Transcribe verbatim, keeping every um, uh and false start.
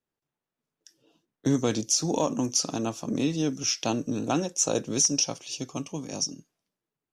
Über die Zuordnung zu einer Familie bestanden lange Zeit wissenschaftliche Kontroversen.